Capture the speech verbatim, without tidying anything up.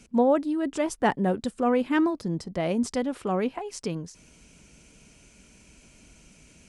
Maud, you addressed that note to Florrie Hamilton today instead of Florrie Hastings.